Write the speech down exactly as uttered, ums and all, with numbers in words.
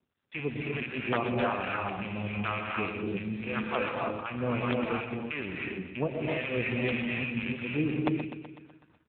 这个不是比较大啊，那个人家害怕，I know I know that you do. What is the